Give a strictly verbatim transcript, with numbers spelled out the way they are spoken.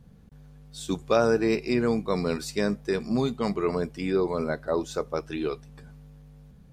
Su padre era un comerciante muy comprometido con la causa patriótica.